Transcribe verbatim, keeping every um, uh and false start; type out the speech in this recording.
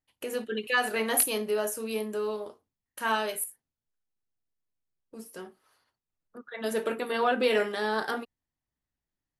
que supone que vas renaciendo y vas subiendo cada vez, justo. Aunque no sé por qué me volvieron a, a mí.